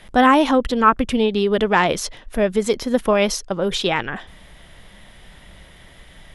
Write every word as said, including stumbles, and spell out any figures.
but I hoped an opportunity would arise for a visit to the forests of Oceania.